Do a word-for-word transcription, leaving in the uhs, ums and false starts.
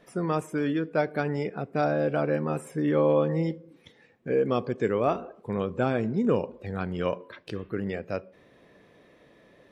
ますます豊かに与えられますように。えー、まあペテロはこの第二の手紙を書き送るにあたって、